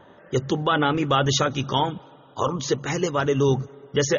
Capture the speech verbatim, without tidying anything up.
यह तुब्बा नामी बादशाह की कौम और उनसे पहले वाले लोग जैसे